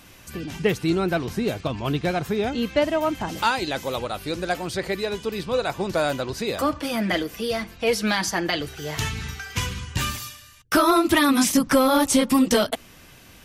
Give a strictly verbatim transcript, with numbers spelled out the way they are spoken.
Destino. Destino Andalucía, con Mónica García y Pedro González. Ah, y la colaboración de la Consejería de Turismo de la Junta de Andalucía. COPE Andalucía es más Andalucía. Compramos tu coche.